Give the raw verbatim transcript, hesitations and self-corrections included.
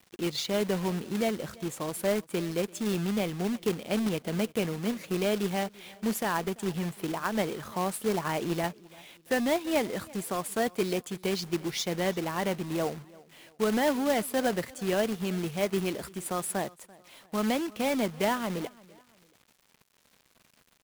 إرشادهم إلى الاختصاصات التي من الممكن أن يتمكنوا من خلالها مساعدتهم في العمل الخاص للعائلة. فما هي الاختصاصات التي تجذب الشباب العربي اليوم؟ وما هو سبب اختيارهم لهذه الاختصاصات؟ ومن كان الداعم